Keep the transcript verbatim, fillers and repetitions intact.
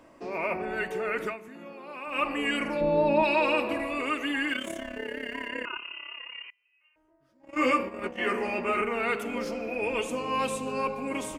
Je me déroberai toujours à ça pour